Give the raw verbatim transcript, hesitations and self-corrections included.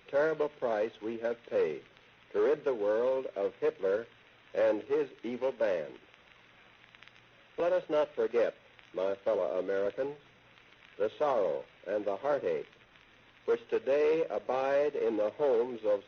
terrible price we have paid to rid the world of Hitler and his evil band. Let us not forget, my fellow Americans, the sorrow and the heartache which today abide in the homes of